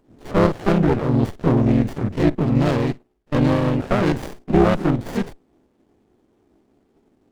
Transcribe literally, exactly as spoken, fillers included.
Earth ended almost totally from April to May, and then Earth, new after six